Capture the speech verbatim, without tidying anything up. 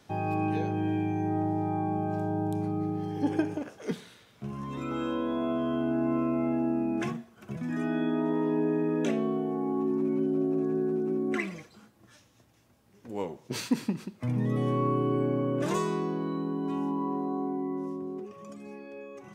Yeah. Whoa.